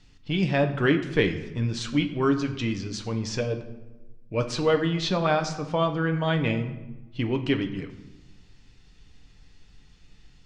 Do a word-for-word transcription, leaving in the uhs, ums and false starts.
He had great faith in the sweet words of Jesus when he said, "Whatsoever you shall ask the Father in my name, he will give it you."